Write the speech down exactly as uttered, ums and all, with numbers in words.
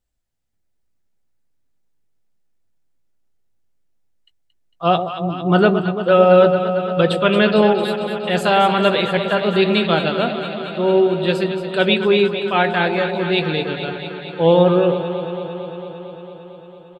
अ, मतलब अ, बचपन में तो ऐसा मतलब इकट्ठा तो देख नहीं पाता था। तो जैसे कभी कोई पार्ट आ गया तो देख लेता था। और